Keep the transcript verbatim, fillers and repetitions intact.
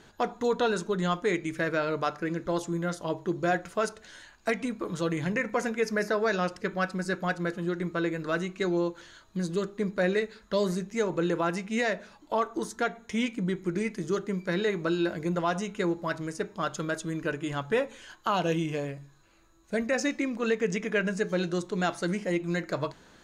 और total score यहाँ पे पचासी है। अगर बात करेंगे toss winners of to bat first, अस्सी sorry hundred percent case match हुआ है। लास्ट के पाँच में से पाँच मैच में जो टीम पहले गेंदबाजी की है वो मीन्स जो टीम पहले टॉस जीती है वो बल्लेबाजी की है, और उसका ठीक विपरीत जो टीम पहले बल्ले गेंदबाजी की है वो पाँच में से पाँचों मैच विन करके यहाँ पे आ रही है। फैंटेसी टीम को लेकर जिक्र करने से पहले दोस्तों मैं आप सभी का एक मिनट का वक्त